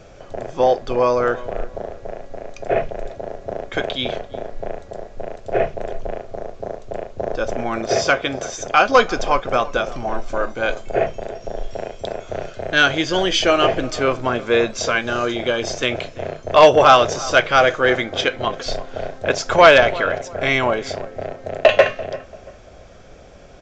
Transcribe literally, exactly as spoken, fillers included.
Vault Dweller, Cookie, Deathmourn the second. I'd like to talk about Deathmourn for a bit. Now, he's only shown up in two of my vids. I know you guys think, oh wow, it's a psychotic raving chipmunks. It's quite accurate. Anyways.